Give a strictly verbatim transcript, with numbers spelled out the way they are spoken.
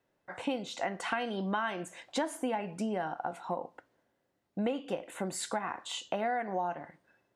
pinched and tiny minds just the idea of hope. Make it from scratch, air and water.